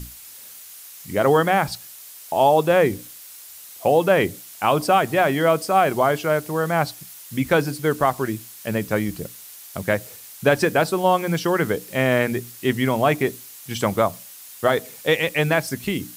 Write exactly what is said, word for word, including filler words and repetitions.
You got to wear a mask all day, whole day, outside. Yeah, you're outside. Why should I have to wear a mask? Because it's their property and they tell you to. Okay, that's it. That's the long and the short of it. And if you don't like it, just don't go. Right. And, and that's the key.